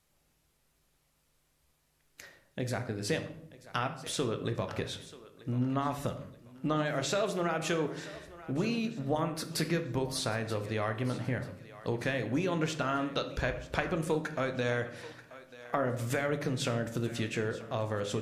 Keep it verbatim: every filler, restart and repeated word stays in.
Exactly the same. Absolutely bupkis. Nothing. Now, ourselves in the Rab Show, we want to give both sides of the argument here. Okay, we understand that pip- piping folk out there are very concerned for the future of our association.